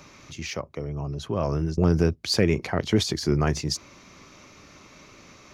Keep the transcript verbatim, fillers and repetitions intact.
shot going on as well. And one of the salient characteristics of the nineteenth